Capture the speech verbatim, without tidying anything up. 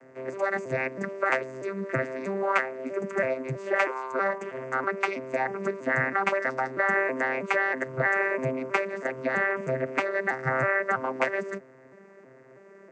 Just wanna sacrifice you because you want. You can play me just but I'ma keep tapping return. I win if I learn. I ain't trying to burn anything as I can. But I feel in the hurt. I'ma win as a